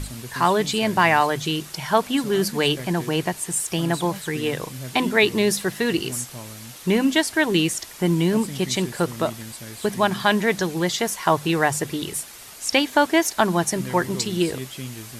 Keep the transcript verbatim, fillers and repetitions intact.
ecology and biology to help you lose weight in a way that's sustainable for you. And great news for foodies. Noom just released the Noom Kitchen Cookbook with one hundred delicious, healthy recipes. Stay focused on what's important to you